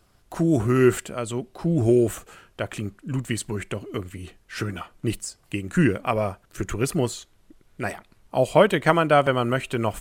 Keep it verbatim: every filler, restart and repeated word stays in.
Kuhhöft, also Kuhhof. Da klingt Ludwigsburg doch irgendwie schöner. Nichts gegen Kühe, aber für Tourismus, naja. Auch heute kann man da, wenn man möchte, noch